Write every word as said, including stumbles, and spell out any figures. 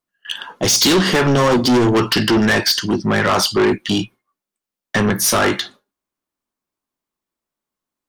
I still have no idea what to do next with my Raspberry Pi, Emmett sighed.